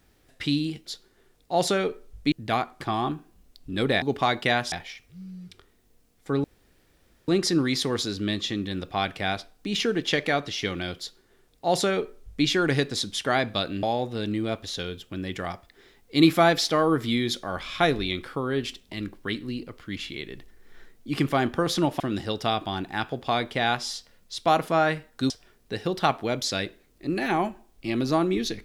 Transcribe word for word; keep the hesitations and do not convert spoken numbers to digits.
P. Also, b dot com, no dash, Google Podcast dash. For links and resources mentioned in the podcast, be sure to check out the show notes. Also, be sure to hit the subscribe button for all the new episodes when they drop. Any five-star reviews are highly encouraged and greatly appreciated. You can find Personal from the Hilltop on Apple Podcasts, Spotify, Google, the Hilltop website, and now Amazon Music.